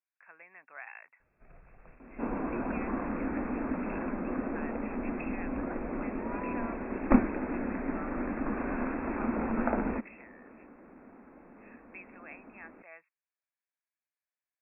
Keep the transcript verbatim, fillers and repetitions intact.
Kaliningrad. Lithuania says